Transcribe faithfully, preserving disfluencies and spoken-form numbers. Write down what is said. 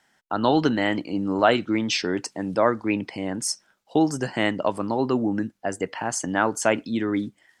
An older man in a light green shirt and dark green pants holds the hand of an older woman as they pass an outside eatery